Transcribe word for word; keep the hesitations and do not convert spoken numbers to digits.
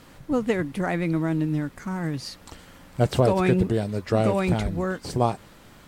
Well, they're driving around in their cars. That's why going, it's good to be on the drive going time to work. slot.